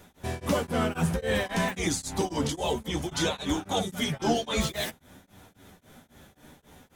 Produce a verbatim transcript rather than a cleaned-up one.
Cortando as T R. Estúdio ao vivo diário com Fidu Mangé.